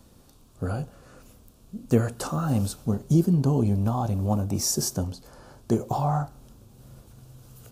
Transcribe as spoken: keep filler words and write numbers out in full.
right? There are times where even though you're not in one of these systems, there are